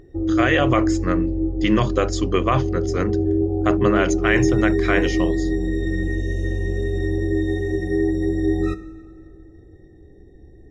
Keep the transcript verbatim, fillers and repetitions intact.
drei Erwachsenen, die noch dazu bewaffnet sind, hat man als Einzelner keine Chance.